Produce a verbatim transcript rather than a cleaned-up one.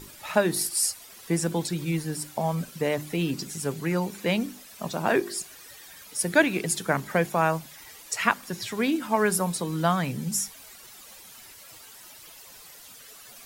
posts visible to users on their feed. This is a real thing, not a hoax. So go to your Instagram profile, tap the three horizontal lines